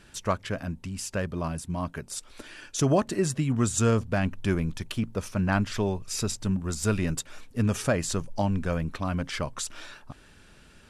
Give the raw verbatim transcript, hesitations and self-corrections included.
structure and destabilize markets. So what is the Reserve Bank doing to keep the financial system resilient in the face of ongoing climate shocks?